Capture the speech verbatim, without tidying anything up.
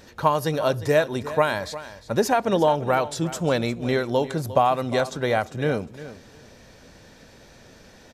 causing a deadly crash. Now, this happened along Route two twenty near Locust Bottom yesterday afternoon.